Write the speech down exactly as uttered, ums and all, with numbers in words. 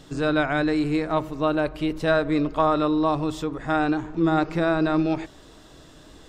أنزل عليه أفضل كتاب. قال الله سبحانه: ما كان محمد